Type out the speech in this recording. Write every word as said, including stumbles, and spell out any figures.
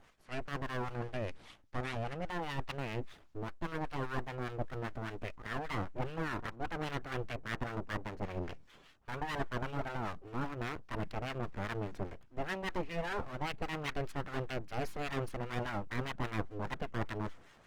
సీతారామన్ ఉండే తన ఎనిమిదవ ఏటనే మొట్టమొదటి అవార్డును అందుకున్నటువంటి ఆవిడ ఎన్నో అద్భుతమైనటువంటి పాత్రలను పాడడం జరిగింది. రెండు వేల పదమూడులో మోహన తన కెరీర్ ను ప్రారంభించింది. దివంగత హీరో ఉదయ్ కిరణ్ నటించినటువంటి జై శ్రీరామ్ సినిమాలో ఆమె తన మొదటి పాటను